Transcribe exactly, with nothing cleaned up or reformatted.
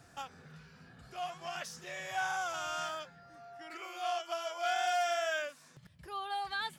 To właśnie ja! Królowa łez! Królowa